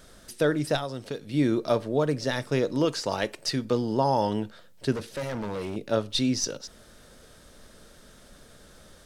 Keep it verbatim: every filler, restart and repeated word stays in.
thirty thousand foot view of what exactly it looks like to belong to the family of Jesus.